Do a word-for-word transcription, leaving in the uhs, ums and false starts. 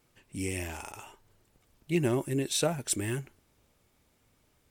Yeah. You know, and it sucks, man.